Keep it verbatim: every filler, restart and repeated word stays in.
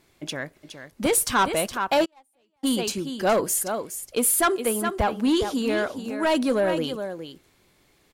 This topic, this topic A S A P to ghost, ghost, is something, is something that we that hear we hear regularly. regularly.